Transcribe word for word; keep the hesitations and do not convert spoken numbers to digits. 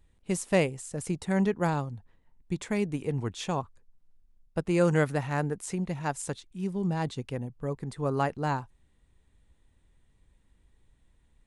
His face, as he turned it round, betrayed the inward shock. But the owner of the hand that seemed to have such evil magic in it broke into a light laugh.